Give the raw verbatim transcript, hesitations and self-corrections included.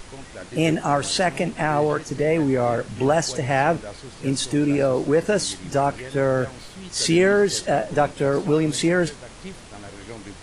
In our second hour today, we are blessed to have in studio with us Doctor Sears, uh, Doctor William Sears,